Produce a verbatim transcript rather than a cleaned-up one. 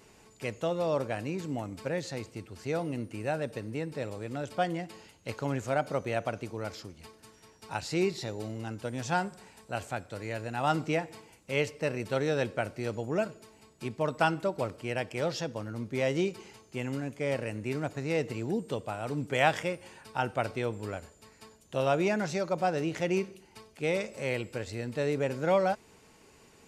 que todo organismo, empresa, institución, entidad dependiente del Gobierno de España es como si fuera propiedad particular suya. Así, según Antonio Sanz, las factorías de Navantia es territorio del Partido Popular y, por tanto, cualquiera que ose poner un pie allí tiene que rendir una especie de tributo, pagar un peaje al Partido Popular. Todavía no he sido capaz de digerir que el presidente de Iberdrola